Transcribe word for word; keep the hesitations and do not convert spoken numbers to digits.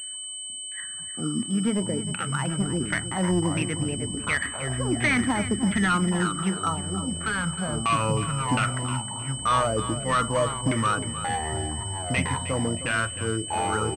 Um, you did a great job. I can't wait for everybody to be able to hear how fantastic and phenomenal you are. Oh, Alright, before I blush too much, thank you so much, Ashley. I really